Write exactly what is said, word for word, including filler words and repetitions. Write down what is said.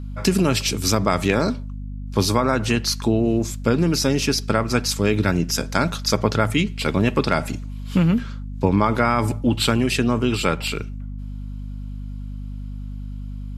Aktywność w zabawie pozwala dziecku w pewnym sensie sprawdzać swoje granice, tak? Co potrafi, czego nie potrafi. Mhm. Pomaga w uczeniu się nowych rzeczy.